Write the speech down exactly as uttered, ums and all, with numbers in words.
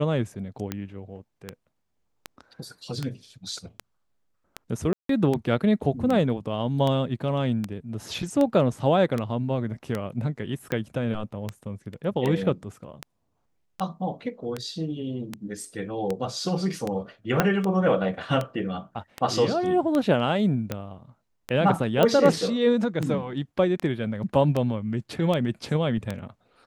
らないですよね、こういう情報って。初めて聞きました。でそれけど逆に国内のことはあんま行かないんで、だ静岡の爽やかなハンバーグだけはなんかいつか行きたいなと思ってたんですけど、やっぱ美味しかったですか？あ、まあ、結構美味しいんですけど、まあ、正直その、言われるほどではないかなっていうのは、あ、まあ、正言われる直、ほどじゃないんだ。え、なんかさ、まあ、美やたら 味しいですよ。シーエム とかさ、うん。いっぱい出てるじゃん。なんかバンバンバンめっちゃうまい、めっちゃうまいみたいな。